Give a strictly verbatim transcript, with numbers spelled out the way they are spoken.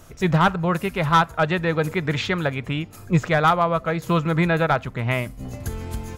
सिद्धार्थ बोडके के हाथ अजय देवगन की दृश्यम लगी थी। इसके अलावा वह कई शोज में भी नजर आ चुके हैं।